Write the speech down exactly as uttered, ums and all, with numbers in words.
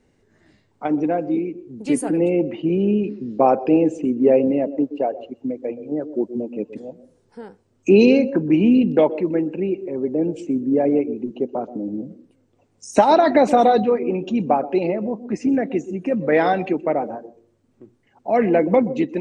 अंजना जी, जी जितने भी बातें सीबीआई ने अपनी चार्जशीट में कही हैं या कोर्ट में कहती हैं, हाँ। एक भी डॉक्यूमेंट्री एविडेंस सीबीआई या ईडी के पास नहीं है। सारा का सारा जो इनकी बातें हैं वो किसी ना किसी के बयान के ऊपर आधारित, और लगभग जितने